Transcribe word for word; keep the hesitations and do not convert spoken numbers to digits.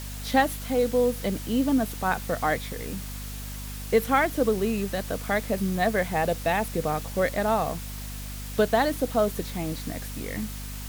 chess tables, and even a spot for archery. It's hard to believe that the park has never had a basketball court at all, but that is supposed to change next year.